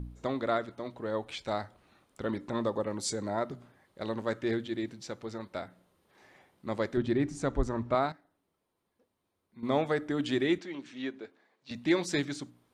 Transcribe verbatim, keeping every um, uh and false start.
tão grave, tão cruel que está tramitando agora no Senado, ela não vai ter o direito de se aposentar. Não vai ter o direito de se aposentar, não vai ter o direito em vida de ter um serviço